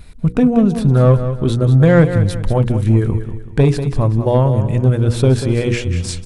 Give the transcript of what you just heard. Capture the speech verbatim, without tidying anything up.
What they wanted to know was an American's point of view, based upon long and intimate associations.